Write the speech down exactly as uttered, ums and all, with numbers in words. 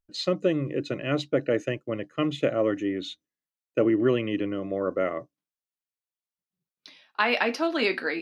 It's something, it's an aspect, I think, when it comes to allergies that we really need to know more about. I, I totally agree.